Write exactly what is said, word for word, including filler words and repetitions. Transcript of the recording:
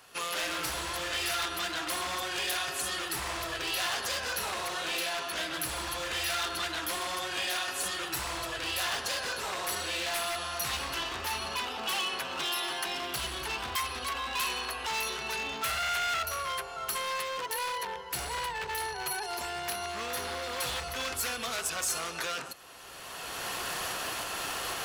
माझा सांगा